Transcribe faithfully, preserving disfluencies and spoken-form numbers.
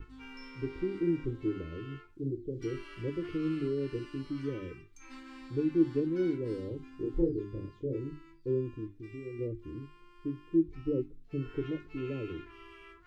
The two infantry lines in the center never came nearer than eighty yards. Major General Laurel reported that when, owing to severe losses, his troops broke and could not be rallied.